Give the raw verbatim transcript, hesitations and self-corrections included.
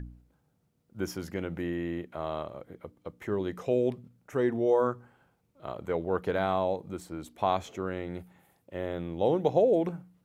this is going to be uh, a, a purely cold trade war. Uh, they'll work it out. This is posturing. And lo and behold,